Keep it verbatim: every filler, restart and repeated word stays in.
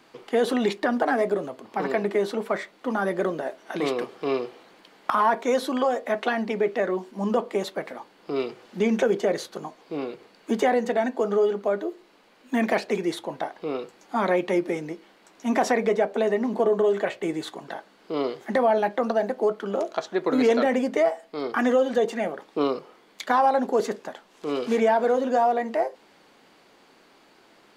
కేసుల లిస్ట్ అంతా నా దగ్గర ఉంది. అప్పుడు పదకొండు కేసులు ఫస్ట్ నా దగ్గర ఉంది ఆ లిస్టు. ఆ కేసుల్లో ఎట్లాంటివి పెట్టారు, ముందు ఒక కేసు పెట్టడం, దీంట్లో విచారిస్తున్నాం, విచారించడానికి కొన్ని రోజుల పాటు నేను కస్టడీకి తీసుకుంటా, రైట్ అయిపోయింది, ఇంకా సరిగ్గా చెప్పలేదండి ఇంకో రెండు రోజులు కస్టడీ తీసుకుంటా. అంటే వాళ్ళు ఎట్ట ఉంటుంది అంటే కోర్టుల్లో ఎన్ని అడిగితే అన్ని రోజులు చచ్చినా ఎవరు కావాలని కోసిస్తారు. మీరు యాభై రోజులు కావాలంటే